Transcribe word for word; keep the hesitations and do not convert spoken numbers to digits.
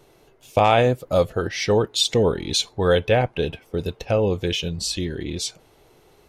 Five of her short stories were adapted for the television series.